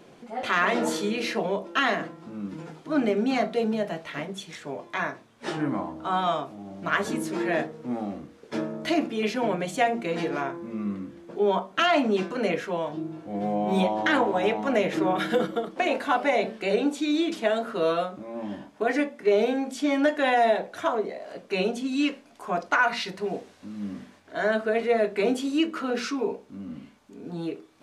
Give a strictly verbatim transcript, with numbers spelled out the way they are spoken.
谈起手案，嗯，不能面对面的谈起手案。是吗？啊、嗯，哪些出事？嗯，特别是我们香港人了，嗯，我爱你不能说，哦，你爱我也不能说，背靠背跟起一条河，嗯，或者跟起那个靠跟起一块大石头，嗯，嗯，或者跟起一棵树，嗯，你。